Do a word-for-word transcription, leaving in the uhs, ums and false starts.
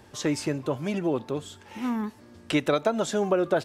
seiscientos mil votos, mm. que tratándose de un balotaje